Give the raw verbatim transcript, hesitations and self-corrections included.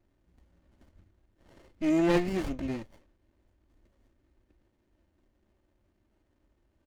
И я вижу, блядь.